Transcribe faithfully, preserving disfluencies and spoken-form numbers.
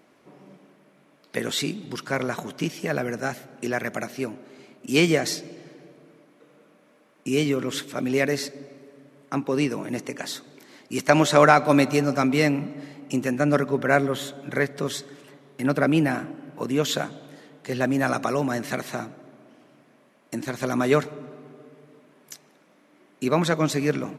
pero sí buscar la justicia, la verdad y la reparación. Y ellas y ellos, los familiares, han podido en este caso. Y estamos ahora acometiendo también, intentando recuperar los restos en otra mina odiosa, que es la mina La Paloma, en Zarza, en Zarza la Mayor. Y vamos a conseguirlo.